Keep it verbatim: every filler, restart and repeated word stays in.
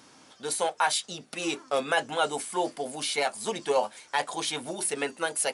de son H I P, un magma de flow pour vous, chers auditeurs. Accrochez-vous, c'est maintenant que ça